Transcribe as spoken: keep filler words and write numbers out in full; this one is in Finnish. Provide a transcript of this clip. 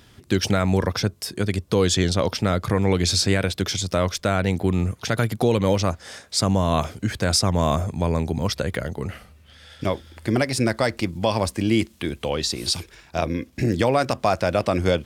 Liittyykö nämä murrokset jotenkin toisiinsa? Onko nämä kronologisessa järjestyksessä tai onko tämä niin kuin, onko nämä kaikki kolme osa samaa, yhtä ja samaa vallankumousta ikään kuin? No kyllä mä näkisin, että nämä kaikki vahvasti liittyy toisiinsa. Ähm, jollain tapaa tämä datan